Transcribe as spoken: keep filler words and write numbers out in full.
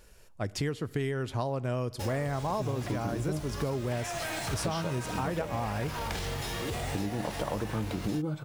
like Tears for Fears, Hall and Oates, Wham, all those guys. This was Go West. The song is Eye to Eye. Wir liegen auf der Autobahn gegenüber.